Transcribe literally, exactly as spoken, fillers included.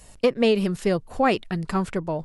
It made him feel quite uncomfortable.